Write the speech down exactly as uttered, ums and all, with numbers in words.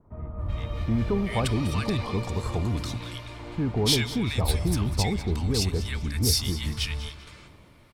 与中华人民共和国同理，是国内最早经营保险业务的企业之一。